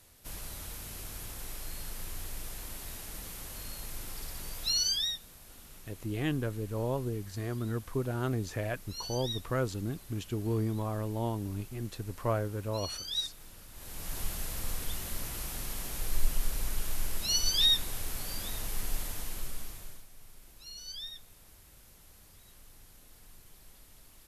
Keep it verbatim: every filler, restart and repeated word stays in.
At the end of it all, the examiner put on his hat and called the president, Mister William R. Longley, into the private office.